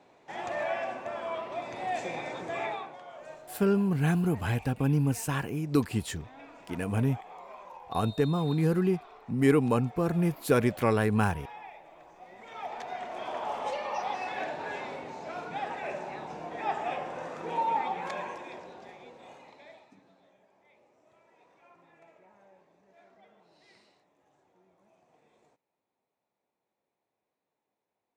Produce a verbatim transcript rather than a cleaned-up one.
Film राम्रो भए तापनि म साह्रै दुःखी छु किनभने अन्त्यमा उनीहरूले मेरो मनपर्ने चरित्रलाई मारे।